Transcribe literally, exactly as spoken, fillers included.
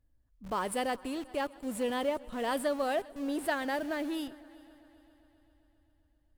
बाजारातील त्या कुजणाऱ्या फळाजवळ मी जाणार नाही.